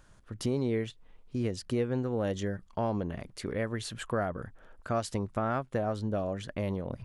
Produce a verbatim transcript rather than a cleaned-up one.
For ten years, he has given the Ledger Almanac to every subscriber, costing five thousand dollars annually.